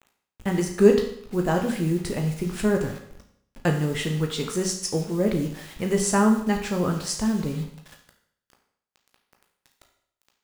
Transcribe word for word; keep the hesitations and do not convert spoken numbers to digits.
and is good without a view to anything further, a notion which exists already in the sound natural understanding.